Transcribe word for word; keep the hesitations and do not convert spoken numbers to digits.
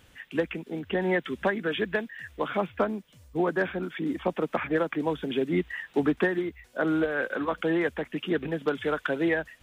لكن إمكانياته طيبة جدا، وخاصة هو داخل في فترة تحضيرات لموسم جديد، وبالتالي الواقعية التكتيكية بالنسبة للفرق هذه